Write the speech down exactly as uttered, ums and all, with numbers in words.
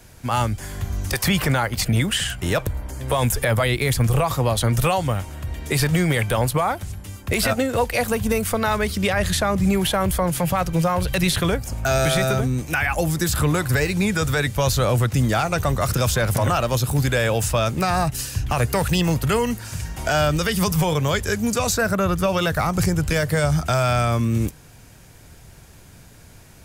Om aan te tweaken naar iets nieuws. Yep. Want uh, waar je eerst aan het rachen was, aan het rammen, is het nu meer dansbaar. Is ja. het nu ook echt dat je denkt van, nou weet je, die eigen sound, die nieuwe sound van, van Vater González, het is gelukt? Uh, We zitten er? Nou ja, of het is gelukt, weet ik niet. Dat weet ik pas uh, over tien jaar. Dan kan ik achteraf zeggen van, ja. nou, dat was een goed idee. Of, uh, nou, had ik toch niet moeten doen. Um, dat weet je van tevoren nooit. Ik moet wel zeggen dat het wel weer lekker aan begint te trekken. Um,